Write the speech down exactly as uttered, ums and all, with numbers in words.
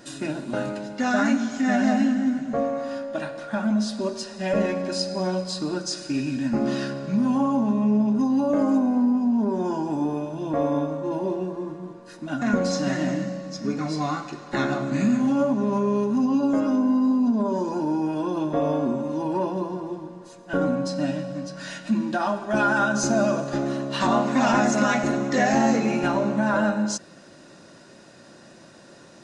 Feel like dying, but I promise we'll take this world to its feet and move mountains. We gon' walk it out and move mountains. And I'll rise up, I'll rise like the day, I'll rise.